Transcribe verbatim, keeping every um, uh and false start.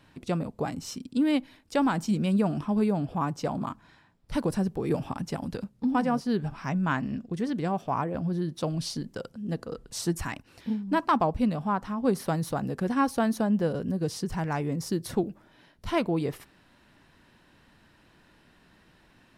比较没有关系，因为椒麻鸡里面用它会用花椒嘛，泰国菜是不会用花椒的，花椒是还蛮我觉得是比较华人或是中式的那个食材、嗯、那大薄片的话它会酸酸的，可是它酸酸的那个食材来源是醋，泰国也